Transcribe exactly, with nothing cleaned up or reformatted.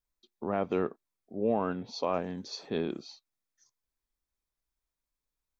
Rather, Warne signs his.